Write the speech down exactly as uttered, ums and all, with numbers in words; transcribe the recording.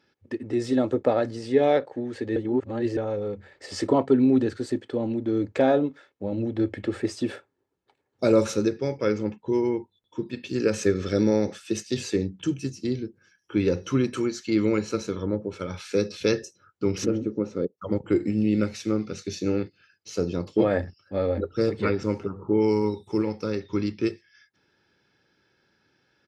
Des des îles un peu paradisiaques ou c'est des heu, c'est c'est quoi un peu le mood? Est-ce que c'est plutôt un mood, heu, calme ou un mood, heu, plutôt festif? Alors ça dépend, par exemple, Koh Koh Phi Phi, là, c'est vraiment festif, c'est une toute petite île, qu'il y a tous les touristes qui y vont et ça, c'est vraiment pour faire la fête, fête. Donc ça, je te Mmh. conseille vraiment qu'une nuit maximum parce que sinon ça devient trop. Ouais, ouais, ouais, Après, par OK. exemple, Koh Koh Lanta et Koh Lipe